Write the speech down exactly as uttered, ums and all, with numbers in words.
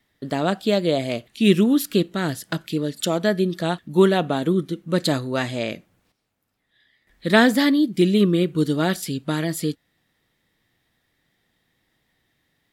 दावा किया गया है कि रूस के पास अब केवल चौदह दिन का गोला बारूद बचा हुआ है। राजधानी दिल्ली में बुधवार से बारह से